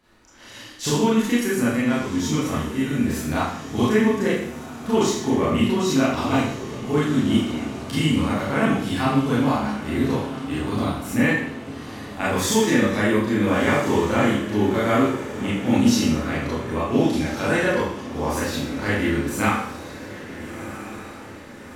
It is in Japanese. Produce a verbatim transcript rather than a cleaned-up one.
処方に不適切な点があると吉村さんは言っているんですが、後手後手、党執行部は見通しが甘い、こういうふうに議員の中からも批判の声も上がっているということなんですね。あの不祥事への対応というのは野党第一党を伺う日本維新の会にとっては大きな課題だと朝日新聞が書いているんですが、